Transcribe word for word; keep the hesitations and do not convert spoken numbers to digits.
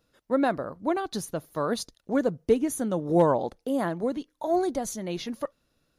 Remember, we're not just the first, we're the biggest in the world, and we're the only destination for